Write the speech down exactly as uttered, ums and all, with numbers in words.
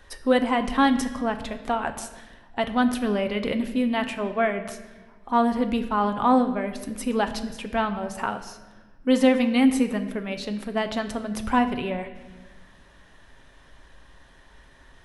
who had had time to collect her thoughts, at once related, in a few natural words, all that had befallen Oliver since he left Mister Brownlow's house, reserving Nancy's information for that gentleman's private ear.